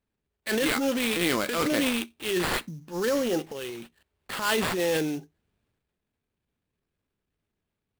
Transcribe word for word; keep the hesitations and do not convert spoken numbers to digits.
And this yeah. movie, anyway, this okay. movie is brilliantly ties in